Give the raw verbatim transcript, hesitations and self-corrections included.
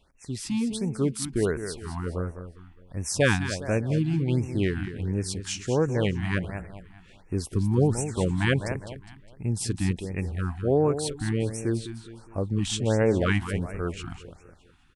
She seems in good spirits, however, and says that meeting me here in this extraordinary manner is the most romantic incident in her whole experiences of missionary life in Persia.